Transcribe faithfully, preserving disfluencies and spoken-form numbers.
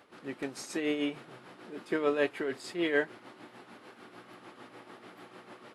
You can see the two electrodes here.